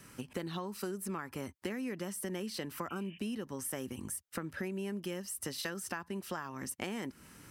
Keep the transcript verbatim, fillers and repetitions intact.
then Whole Foods Market. They're your destination for unbeatable savings, from premium gifts to show-stopping flowers, and